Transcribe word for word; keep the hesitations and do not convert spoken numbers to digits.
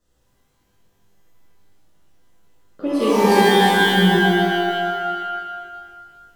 그치, 그치, 그치. 음.